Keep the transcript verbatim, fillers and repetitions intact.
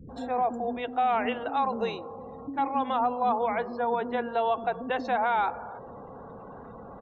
أشرف بقاع الأرض كرمها الله عز وجل وقدسها.